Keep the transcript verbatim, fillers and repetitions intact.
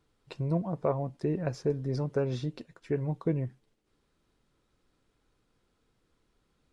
Non apparentée à celle des antalgiques actuellement connus.